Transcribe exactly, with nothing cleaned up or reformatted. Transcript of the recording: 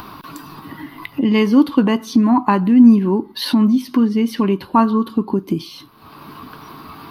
Les autres bâtiments à deux niveaux sont disposés sur les trois autres côtés.